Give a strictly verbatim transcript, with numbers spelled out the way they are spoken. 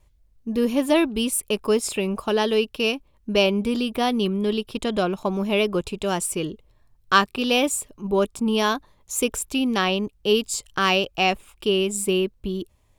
দুহেজাৰ বিছ একৈছ শৃংখলালৈকে বেণ্ডীলিগা নিম্নোল্লিখিত দলসমূহেৰে গঠিত আছিল আকিলেছ ব'টনিয়া ছিক্সটি নাইন এইচ আই এফ কে জে পি